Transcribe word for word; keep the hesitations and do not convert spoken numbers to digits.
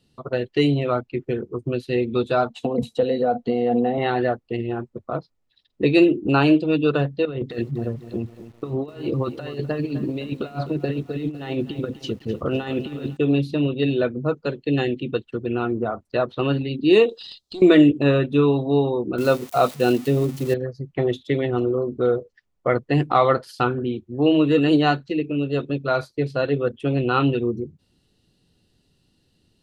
और रहते ही हैं, बाकी फिर उसमें से एक दो चार छोड़ चले जाते हैं या नए आ जाते हैं आपके पास। लेकिन नाइन्थ में जो रहते हैं वही टेंथ में रहते हैं। तो हुआ ये होता ये था कि मेरी क्लास में करीब करीब नाइन्टी बच्चे थे, और नाइन्टी बच्चों में से मुझे लगभग करके नाइन्टी बच्चों के नाम याद थे। आप समझ लीजिए कि मैं अ, जो वो मतलब आप जानते हो कि जैसे केमिस्ट्री में हम लोग अ, पढ़ते हैं आवर्त सारणी, वो मुझे नहीं याद थी, लेकिन मुझे अपने क्लास के सारे बच्चों के नाम जरूर।